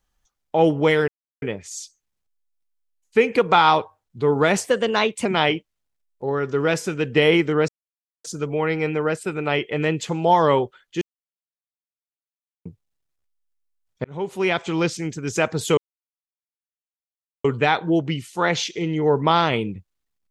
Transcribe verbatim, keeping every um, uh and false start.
awareness. Think about the rest of the night tonight, or the rest of the day, the rest of the morning, and the rest of the night, and then tomorrow. Just and hopefully after listening to this episode, that will be fresh in your mind.